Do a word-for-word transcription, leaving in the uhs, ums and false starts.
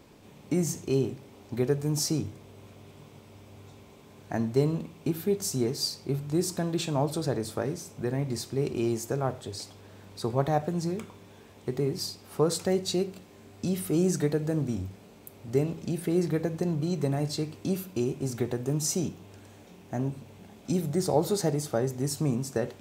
Is A greater than C? And then if it's yes, if this condition also satisfies, then I display A is the largest. So what happens here? It is, first I check if A is greater than B. Then if A is greater than B, then I check if A is greater than C. And if this also satisfies, this means that